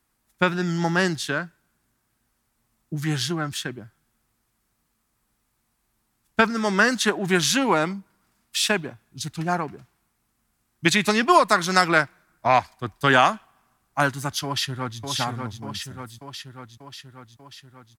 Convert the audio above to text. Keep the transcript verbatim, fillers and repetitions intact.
w pewnym momencie uwierzyłem w siebie. W pewnym momencie uwierzyłem w siebie, że to ja robię. Wiecie, i to nie było tak, że nagle, a, to, to ja, ale to zaczęło się rodzić ziarno w moim sercu.